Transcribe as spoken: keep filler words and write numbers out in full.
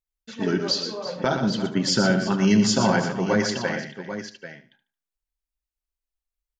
loops, buttons would be sewn on the inside of the waistband.